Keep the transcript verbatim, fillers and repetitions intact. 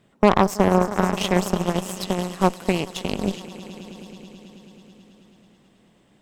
We'll also uh, share some ways to help create change.